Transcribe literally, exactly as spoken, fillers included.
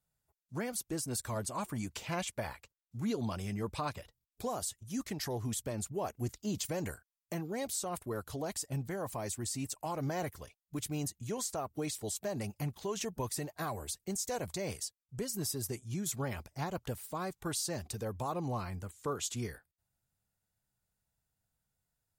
Ramps Business Cards offer you cash back, real money in your pocket. Plus, you control who spends what with each vendor. And Ramps software collects and verifies receipts automatically, which means you'll stop wasteful spending and close your books in hours instead of days. Businesses that use Ramp add up to five percent to their bottom line the first year.